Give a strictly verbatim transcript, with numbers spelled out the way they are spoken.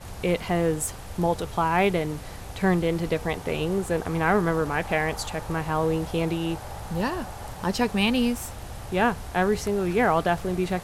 it has multiplied and turned into different things. And I mean, I remember my parents checked my Halloween candy. Yeah, I check Manny's. Yeah, every single year I'll definitely be checking